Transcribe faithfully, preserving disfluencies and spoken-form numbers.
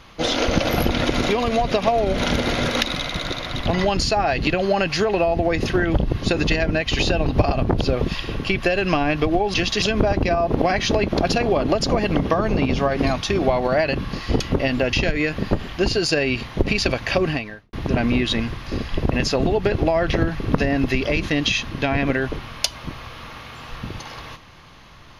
You only want the hole on one side. You don't want to drill it all the way through so that you have an extra set on the bottom. So keep that in mind. But we'll just zoom back out. Well, actually, I tell you what, let's go ahead and burn these right now too while we're at it, and uh, show you. This is a piece of a coat hanger that I'm using, and it's a little bit larger than the eighth inch diameter